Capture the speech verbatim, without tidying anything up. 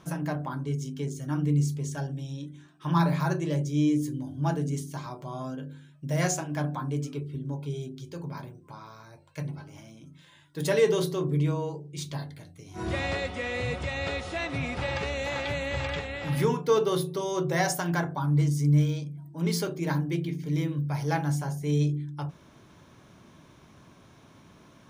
शंकर पांडे जी के जन्मदिन स्पेशल में हमारे हर दिल अजीज मोहम्मद अजीज साहब और दया शंकर पांडे जी के फिल्मों के गीतों के बारे में बात करने वाले हैं। तो चलिए दोस्तों वीडियो स्टार्ट करते हैं। जय जय जय शनिदेव। यूँ तो दोस्तों दया शंकर पांडे जी ने उन्नीस सौ तिरानवे की फिल्म पहला नशा से